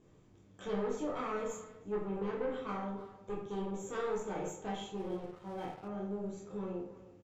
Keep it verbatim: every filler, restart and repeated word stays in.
Close your eyes. You remember how the game sounds like, especially when you collect or lose coin.